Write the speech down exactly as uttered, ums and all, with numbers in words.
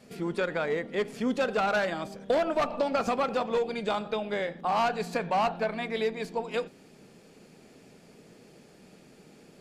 Future का एक एक फ्यूचर जा रहा है यहाँ से। उन वक्तों का सफर जब लोग नहीं जानते होंगे, आज इससे बात करने के लिए भी इसको